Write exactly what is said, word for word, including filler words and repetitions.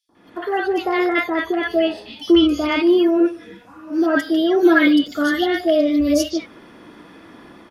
Aprofitant la pàtria per cuidar-hi un motiu, marit, cosa que es mereix.